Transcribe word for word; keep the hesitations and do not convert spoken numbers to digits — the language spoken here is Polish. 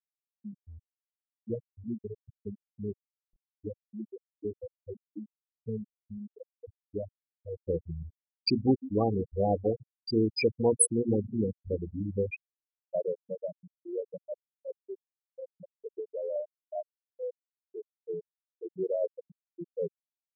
Czy Bóg łamie prawo, czy wszechmocny nadzieja sprawiedliwość?